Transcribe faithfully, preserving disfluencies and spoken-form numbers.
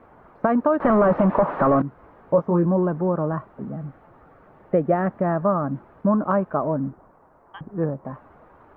Sain toisenlaisen kohtalon, osui mulle vuoro lähtijän. Te jääkää vaan, mun aika on yötä.